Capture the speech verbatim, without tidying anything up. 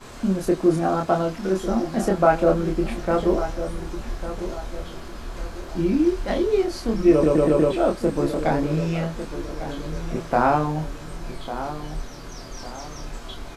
E você cozinha ela na panela de pressão, aí você bate ela no liquidificador. E é isso, virou, virou, virou, virou. Você põe sua carninha e tal, e tal.